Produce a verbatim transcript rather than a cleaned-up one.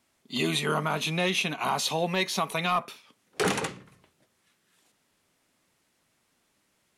Use your imagination, asshole. Make something up.